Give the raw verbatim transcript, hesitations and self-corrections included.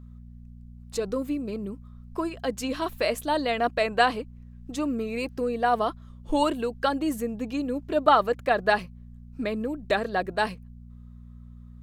ਜਦੋਂ ਵੀ ਮੈਨੂੰ ਕੋਈ ਅਜਿਹਾ ਫੈਸਲਾ ਲੈਣਾ ਪੈਂਦਾ ਹੈ ਜੋ ਮੇਰੇ ਤੋਂ ਇਲਾਵਾ ਹੋਰ ਲੋਕਾਂ ਦੀ ਜ਼ਿੰਦਗੀ ਨੂੰ ਪ੍ਰਭਾਵਤ ਕਰਦਾ ਹੈ, ਮੈਨੂੰ ਡਰ ਲੱਗਦਾ ਹੈ।